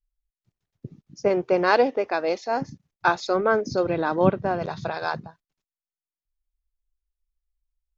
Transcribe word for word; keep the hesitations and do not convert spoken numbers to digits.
centenares de cabezas asoman sobre la borda de la fragata.